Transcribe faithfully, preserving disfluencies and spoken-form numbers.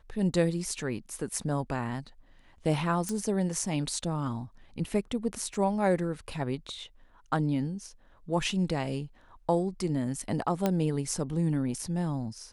and dirty streets that smell bad. Their houses are in the same style, infected with the strong odour of cabbage, onions, washing day, old dinners and other merely sublunary smells.